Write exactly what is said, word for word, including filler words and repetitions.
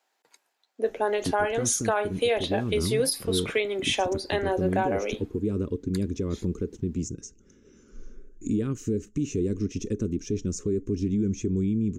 The Planetarium Sky Theatre is used for screening shows and as a gallery. Opowiada o tym, jak działa konkretny biznes. Ja w wpisie, jak rzucić etat i przejść na swoje, podzieliłem się moimi